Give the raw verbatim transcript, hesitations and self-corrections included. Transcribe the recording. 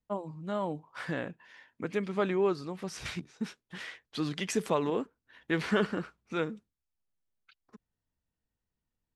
Não, não. É, meu tempo é valioso, não faça isso. Pessoas, o que que você falou? Eu-